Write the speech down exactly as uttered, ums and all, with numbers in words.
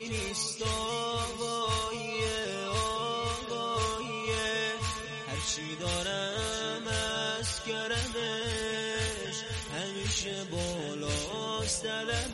نیست آقای آقای هرچی دارم از کرمش همیشه بالاست.